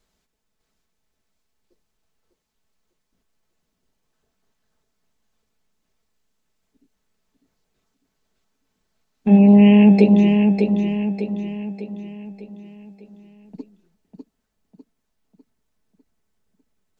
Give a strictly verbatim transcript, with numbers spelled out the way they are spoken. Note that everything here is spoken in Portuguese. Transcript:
Hum, entendi, entendi, entendi, entendi, entendi, entendi.